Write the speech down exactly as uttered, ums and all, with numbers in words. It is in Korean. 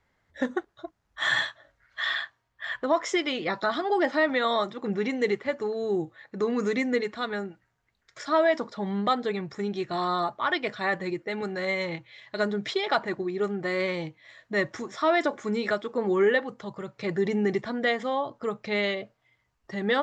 근데 확실히 약간 한국에 살면 쪼끔 느릿느릿해도 너무 느릿느릿하면 사회적 전반적인 분위기가 빠르게 가야 되기 때문에 약간 좀 피해가 되고 이런데 네 부 사회적 분위기가 쪼끔 원래부터 그렇게 느릿느릿한 데서 그렇게 되면